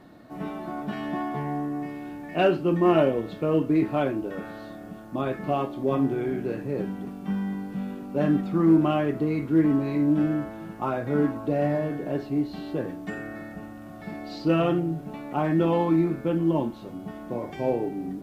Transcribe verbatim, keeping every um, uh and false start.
As the miles fell behind us, my thoughts wandered ahead. Then through my daydreaming, I heard Dad as he said, "Son, I know you've been lonesome for home